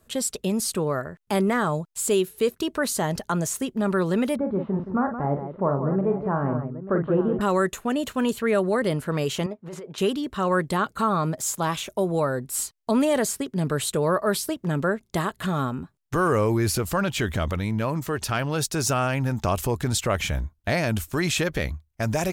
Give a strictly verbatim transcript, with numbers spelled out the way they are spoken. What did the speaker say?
just in-store. And now, save fifty percent on the Sleep Number Limited Edition smart bed for a limited time. For J D Power twenty twenty-three award information, visit j d power dot com slash awards. Only at a Sleep Number store or sleep number dot com. Burrow is a furniture company known for timeless design and thoughtful construction, and free shipping, and that